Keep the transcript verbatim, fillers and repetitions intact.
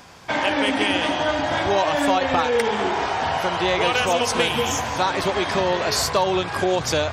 What a fight back from Diego Schwartzman. That is what we call a stolen quarter.